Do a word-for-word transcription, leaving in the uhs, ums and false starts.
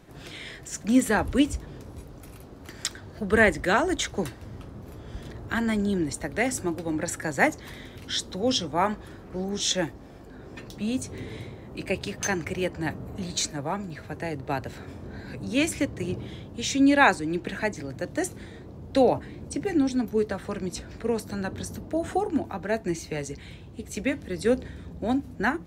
Не забыть убрать галочку анонимность. Тогда я смогу вам рассказать, что же вам лучше пить и каких конкретно лично вам не хватает БАДов. Если ты еще ни разу не проходил этот тест, то тебе нужно будет оформить просто-напросто по форму обратной связи. И к тебе придет он на